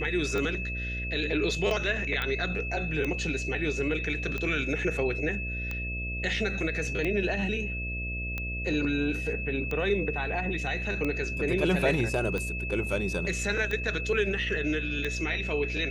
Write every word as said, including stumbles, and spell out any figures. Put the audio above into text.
الاسماعيلي والزمالك الاسبوع ده يعني قبل قبل ماتش الاسماعيلي والزمالك اللي انت بتقول ان احنا فوتناه، احنا كنا كسبانين الاهلي في البرايم بتاع الاهلي ساعتها، كنا كسبانين. بتتكلم في انهي سنه؟ بس بتتكلم في انهي سنه؟ السنه اللي انت بتقول ان احنا ان الاسماعيلي فوت لنا